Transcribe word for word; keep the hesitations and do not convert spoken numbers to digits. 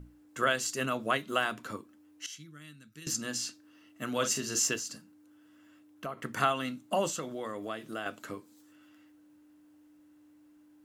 Dressed in a white lab coat, she ran the business and was his assistant. Doctor Powling also wore a white lab coat.